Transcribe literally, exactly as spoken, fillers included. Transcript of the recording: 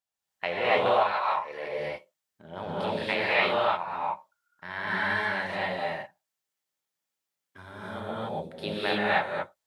ไข่ลวกลวกไปเลยเออผมกินไข่ไก่ลวกออกอ่าใช่เลยอ่าผมกินแบบแบบ